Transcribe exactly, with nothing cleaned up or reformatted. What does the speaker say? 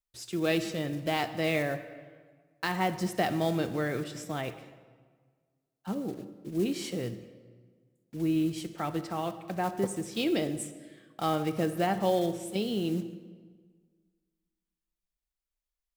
situation, that there, I had just that moment where it was just like, oh, we should, we should probably talk about this as humans, uh, because that whole scene